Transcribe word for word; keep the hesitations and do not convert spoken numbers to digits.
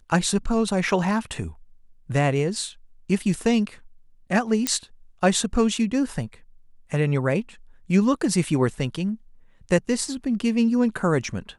I suppose I shall have to. That is, if you think. At least, I suppose you do think. At any rate, you look as if you were thinking that this has been giving you encouragement.